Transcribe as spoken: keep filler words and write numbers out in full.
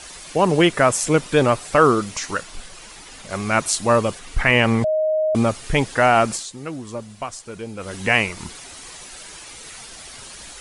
One week I slipped in a third trip, and that's where the pan and the pink-eyed snoozer busted into the game.